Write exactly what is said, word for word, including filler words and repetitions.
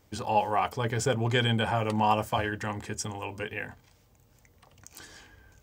use alt rock. Like I said, we'll get into how to modify your drum kits in a little bit here.